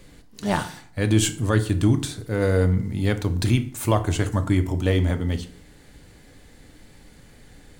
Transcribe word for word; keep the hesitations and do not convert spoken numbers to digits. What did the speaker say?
Ja. He, dus wat je doet, um, je hebt op drie vlakken, zeg maar, kun je problemen hebben met je